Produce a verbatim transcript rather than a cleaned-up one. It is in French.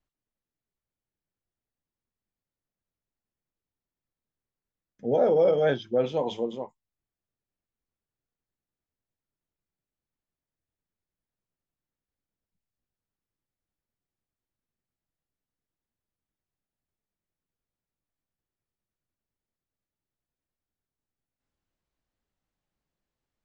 Ouais, ouais, ouais, je vois le genre, je vois le genre.